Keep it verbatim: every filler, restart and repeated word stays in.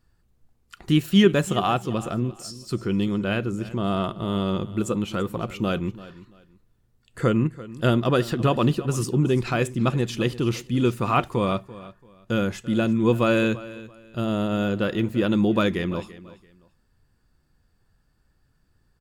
die viel bessere Art, sowas anzukündigen. Und da hätte sich mal äh, Blizzard eine Scheibe von abschneiden können. Ähm, aber ich glaube auch nicht, dass es unbedingt heißt, die machen jetzt schlechtere Spiele für Hardcore-Spieler, äh, nur weil äh, da irgendwie an einem Mobile-Game noch